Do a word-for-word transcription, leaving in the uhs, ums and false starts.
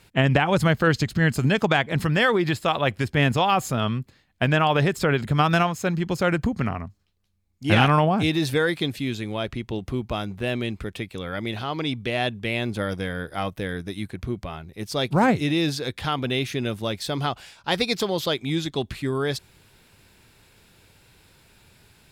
And that was my first experience with Nickelback. And from there, we just thought, like, this band's awesome. And then all the hits started to come out. And then all of a sudden, people started pooping on them. Yeah, and I don't know why. It is very confusing why people poop on them in particular. I mean, how many bad bands are there out there that you could poop on? It's like, right. It is a combination of, like, somehow, I think it's almost like musical purists